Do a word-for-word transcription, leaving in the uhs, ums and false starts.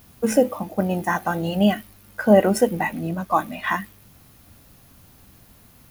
รู้สึกของคุณนินจาตอนนี้เนี่ยเคยรู้สึกแบบนี้มาก่อนไหมคะ